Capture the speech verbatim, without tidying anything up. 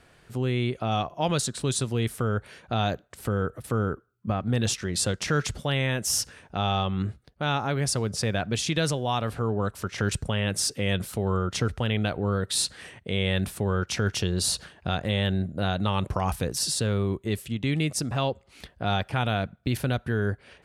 Uh, almost exclusively for uh, for for uh, ministry, so church plants. Um, uh, I guess I wouldn't say that, but she does a lot of her work for church plants and for church planting networks and for churches uh, and uh, nonprofits. So if you do need some help, uh, kind of beefing up your